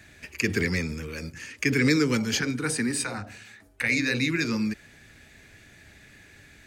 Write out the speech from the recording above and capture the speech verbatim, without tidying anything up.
Qué tremendo, qué tremendo cuando ya entras en esa caída libre donde